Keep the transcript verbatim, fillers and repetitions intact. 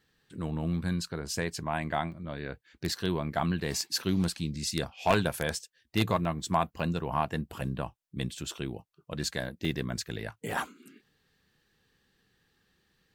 Nogle unge mennesker, der sagde til mig engang, når jeg beskriver en gammeldags skrivemaskine, de siger, hold dig fast, det er godt nok en smart printer, du har, den printer, mens du skriver. Og det, skal, det er det, man skal lære. Ja.